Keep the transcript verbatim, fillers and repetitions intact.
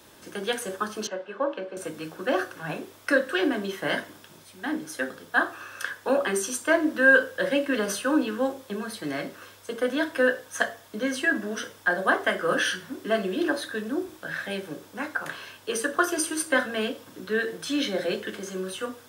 c'est-à-dire que c'est Francine Shapiro qui a fait cette découverte, oui. que tous les mammifères, les humains bien sûr au départ, ont un système de régulation au niveau émotionnel. C'est-à-dire que ça, les yeux bougent à droite, à gauche, mm-hmm. la nuit lorsque nous rêvons. D'accord. Et ce processus permet de digérer toutes les émotions